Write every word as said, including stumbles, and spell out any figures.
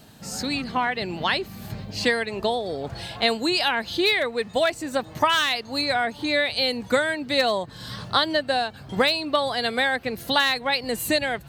Sweetheart and wife, Sheridan Gold. And we are here with Voices of Pride. We are here in Guerneville under the rainbow and American flag right in the center of